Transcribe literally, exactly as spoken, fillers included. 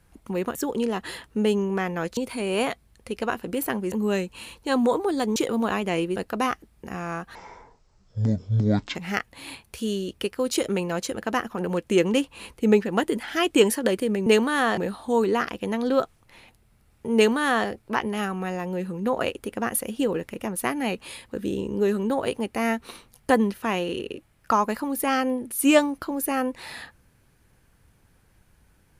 Với ví dụ như là mình mà nói như thế thì các bạn phải biết rằng ví dụ người, nhưng mà mỗi một lần chuyện với một ai đấy, ví dụ các bạn à, chẳng hạn, thì cái câu chuyện mình nói chuyện với các bạn khoảng được một tiếng đi, thì mình phải mất đến hai tiếng sau đấy thì mình, nếu mà mới hồi lại cái năng lượng. Nếu mà bạn nào mà là người hướng nội ấy, thì các bạn sẽ hiểu được cái cảm giác này. Bởi vì người hướng nội ấy, người ta cần phải có cái không gian riêng, không gian